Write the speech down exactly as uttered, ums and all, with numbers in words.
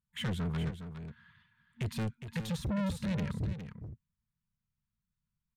Pictures of it. It's a it's a small stadium.